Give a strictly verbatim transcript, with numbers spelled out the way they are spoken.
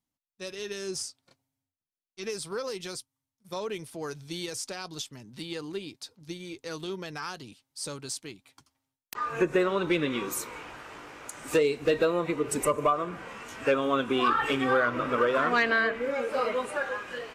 that it is, it is really just voting for the establishment, the elite, the Illuminati, so to speak. They don't want to be in the news. They they don't want people to talk about them. They don't want to be anywhere on the radar. Why not?